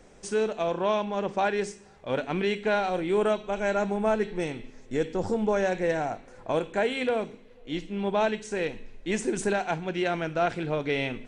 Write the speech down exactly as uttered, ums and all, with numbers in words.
मिस्र और रोम और फारिस और अमेरिका और यूरोप वगैरह मुमालिक में ये तुखम बोया गया और कई लोग इन मुमालिक से इस सिलसिला अहमदिया में दाखिल हो गए।